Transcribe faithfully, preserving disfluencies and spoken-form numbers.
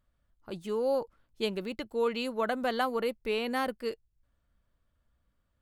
ஐயோ, எங்க வீட்டு கோழி உடம்பெல்லாம் ஒரே பேனா இருக்கு.